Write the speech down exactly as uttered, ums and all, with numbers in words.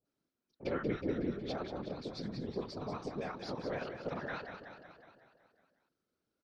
Creo que debe luchar contra sus enemigos a base de absorber, tragar.